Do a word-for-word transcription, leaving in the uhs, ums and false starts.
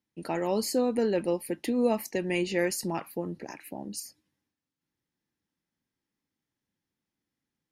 are also available for two of the major smartphone platforms.